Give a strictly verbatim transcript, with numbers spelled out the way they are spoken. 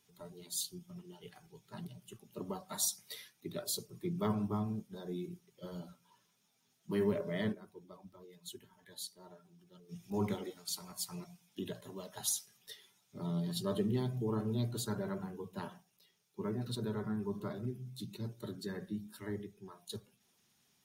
katanya simpanan dari anggotanya cukup terbatas, tidak seperti bank-bank dari uh, B U M N atau bank-bank yang sudah ada sekarang dengan modal yang sangat-sangat tidak terbatas. Uh, yang selanjutnya, kurangnya kesadaran anggota. Kurangnya kesadaran anggota ini jika terjadi kredit macet.